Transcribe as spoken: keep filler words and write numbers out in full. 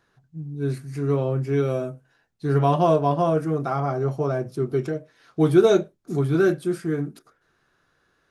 嗯这这种这个就是王浩王浩这种打法，就后来就被这，我觉得我觉得就是。